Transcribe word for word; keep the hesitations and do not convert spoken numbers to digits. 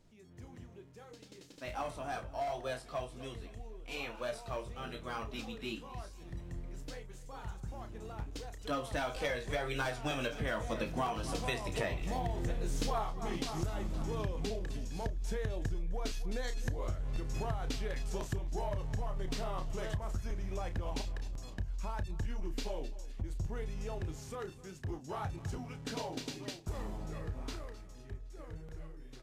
They also have all West Coast music and West Coast underground D V Ds. Dope Style carries very nice women apparel for the grown and sophisticated. Malls at the swap meet, nightclub, movies, motels, and what's next? What? The projects or some broad apartment complex. My city like a hot and beautiful. It's pretty on the surface, but rotten to the core.